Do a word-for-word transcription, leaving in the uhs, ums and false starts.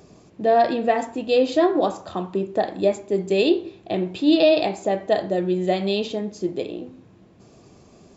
The investigation was completed yesterday and P A accepted the resignation today